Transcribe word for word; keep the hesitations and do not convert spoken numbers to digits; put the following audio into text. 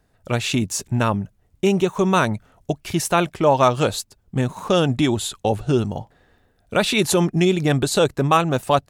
Rashids namn, engagemang och kristallklara röst med en skön dos av humor. Rashid, som nyligen besökte Malmö för att